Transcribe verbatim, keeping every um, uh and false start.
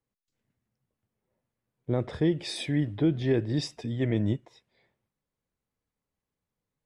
L'intrigue suit deux djihadistes yéménites.